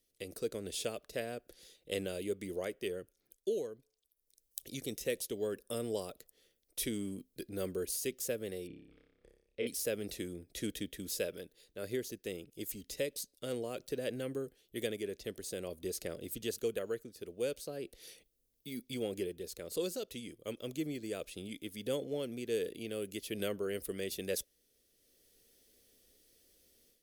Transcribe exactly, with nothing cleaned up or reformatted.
and click on the shop tab, and uh, you'll be right there. Or you can text the word unlock to the number six seven eight, eight seven two, two two two seven. Now, here's the thing. If you text unlock to that number, you're going to get a ten percent off discount. If you just go directly to the website, you, you won't get a discount. So it's up to you. I'm, I'm giving you the option. You, if you don't want me to, you know, get your number information, that's